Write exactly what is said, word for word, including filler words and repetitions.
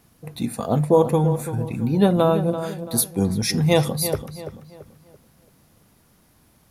Die Verantwortung für die Niederlage des böhmischen Heeres.